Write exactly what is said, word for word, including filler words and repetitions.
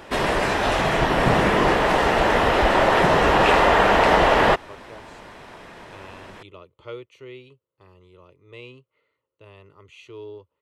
and you like poetry and you like me, then I'm sure